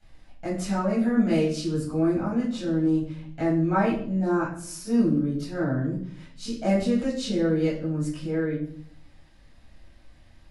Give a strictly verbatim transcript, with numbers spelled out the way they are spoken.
and telling her maid she was going on a journey and might not soon return, she entered the chariot and was carried